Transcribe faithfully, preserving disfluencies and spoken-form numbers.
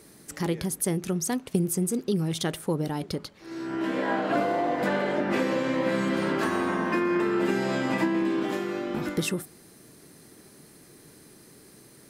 Das Caritas-Zentrum Sankt Vinzenz in Ingolstadt vorbereitet. Auch Bischof